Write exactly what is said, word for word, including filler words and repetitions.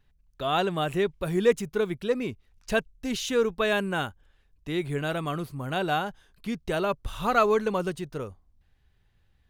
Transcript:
काल माझे पहिले चित्र विकले मी छत्तीसशे रुपयांना. ते घेणारा माणूस म्हणाला की त्याला फार आवडलं माझं चित्र!